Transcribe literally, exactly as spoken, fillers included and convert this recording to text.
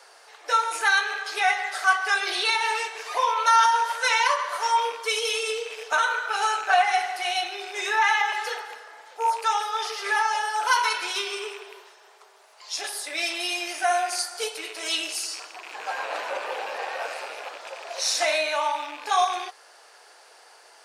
Dans un piètre atelier, on m'a fait apprenti, un peu bête et muette. Pourtant je leur avais dit, je suis institutrice. J'ai entendu